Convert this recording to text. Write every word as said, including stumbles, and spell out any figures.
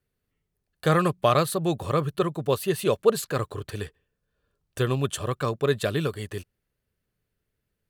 କାରଣ ପାରାସବୁ ଘର ଭିତରକୁ ପଶିଆସି ଅପରିଷ୍କାର କରୁଥିଲେ, ତେଣୁ ମୁଁ ଝରକା ଉପରେ ଜାଲି ଲଗେଇଦେଲି।